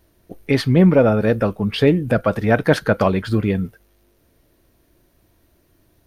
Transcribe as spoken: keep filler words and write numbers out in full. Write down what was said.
És membre de dret del Consell de Patriarques Catòlics d'Orient.